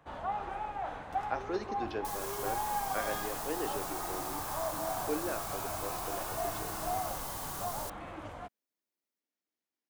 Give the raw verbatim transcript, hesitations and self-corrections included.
افرادی که دو جنس هستند اقلیت‌های نژادی قومی کل افراد خاص به لحاظ جنسی